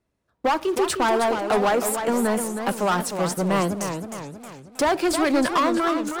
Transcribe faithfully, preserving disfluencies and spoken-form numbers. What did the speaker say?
Walking Through Twilight, A Wife's Illness, A Philosopher's Lament. Doug has written an online